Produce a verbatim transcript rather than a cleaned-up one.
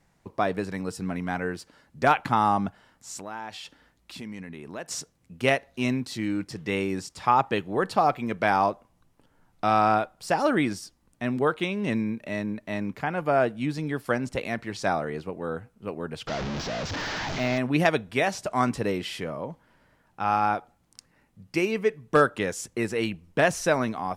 by visiting listen money matters dot com slash community. Let's get into today's topic. We're talking about uh, salaries and working and and and kind of uh, using your friends to amp your salary is what we're what we're describing this as. And we have a guest on today's show. Uh, David Burkus is a best-selling author.